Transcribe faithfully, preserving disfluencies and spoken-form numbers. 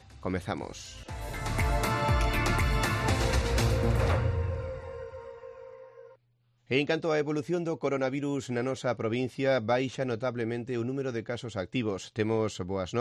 Comenzamos. En canto á evolución do coronavirus na nosa provincia, baixa notablemente o número de casos activos. Temos boas novas.